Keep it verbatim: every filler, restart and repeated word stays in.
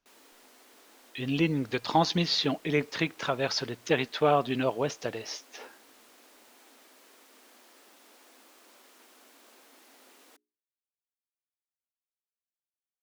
Une ligne de transmission électrique traverse le territoire du nord-ouest à l'est.